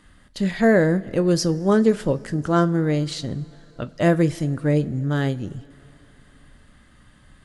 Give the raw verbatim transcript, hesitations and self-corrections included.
To her, it was a wonderful conglomeration of everything great and mighty.